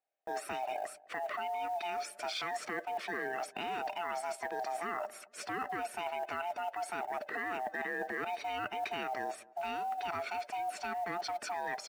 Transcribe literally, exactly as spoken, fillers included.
Savings from premium gifts to show-stopping flares and irresistible desserts. Start by saving thirty-three percent with Prime on all body care and candles. Then get a fifteen-step bunch of tulips